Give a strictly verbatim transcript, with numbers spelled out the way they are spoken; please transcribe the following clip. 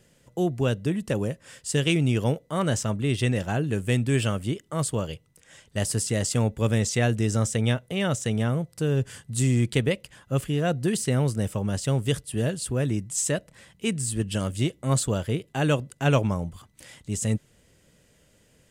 au bois de l'Outaouais se réuniront en assemblée générale le vingt-deux janvier en soirée. L'Association provinciale des enseignants et enseignantes du Québec offrira deux séances d'information virtuelles, soit les dix-sept et dix-huit janvier en soirée à, leur, à leurs membres. Les syndicats